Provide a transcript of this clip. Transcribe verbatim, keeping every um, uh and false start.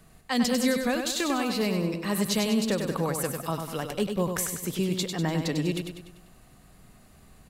And has your approach to writing, has it changed over the course of, of like eight books? It's a huge amount and a huge...